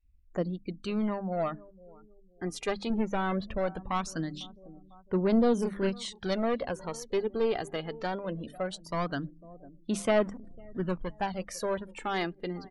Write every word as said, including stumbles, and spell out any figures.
that he could do no more, and stretching his arms toward the parsonage, the windows of which glimmered as hospitably as they had done when he first saw them, he said, with a pathetic sort of triumph in his